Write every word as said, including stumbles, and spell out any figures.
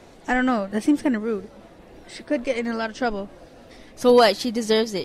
I don't know. That seems kind of rude. She could get in a lot of trouble. So what? She deserves it.